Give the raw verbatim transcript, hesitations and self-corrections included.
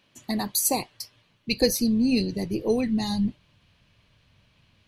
and upset because he knew that the old man